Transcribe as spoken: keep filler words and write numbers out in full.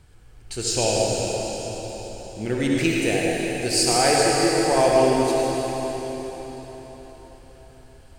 to solve. I'm going to repeat that. The size of your problems